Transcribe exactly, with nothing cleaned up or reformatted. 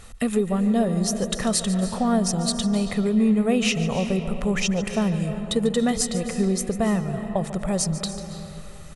Everyone knows that custom requires us to make a remuneration of a proportionate value to the domestic who is the bearer of the present.